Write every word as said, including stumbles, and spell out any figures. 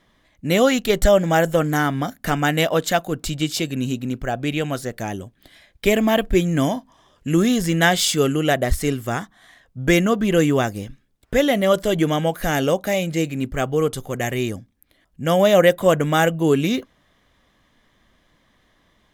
Ne oike e taon mar dho nam kama ne ochako tije chiegni higni prabiriyo mosekalo. Ker mar pinyno, Luiz Inacio Lula da Silva, be nobiro ywage. Pele ne otho juma mokalo ka en jahigni praboro to kod ariyo. Noweyo rekod mar goli